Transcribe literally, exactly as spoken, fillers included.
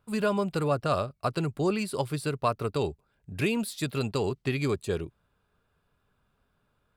విరామం తరువాత, అతను పోలీస్ ఆఫీసర్ పాత్రతో డ్రీమ్స్ చిత్రంతో తిరిగి వచ్చారు.